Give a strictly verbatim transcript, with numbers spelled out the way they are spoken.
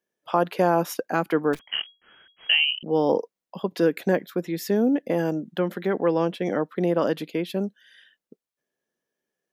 podcast, Afterbirth. We'll hope to connect with you soon. And don't forget, we're launching our prenatal education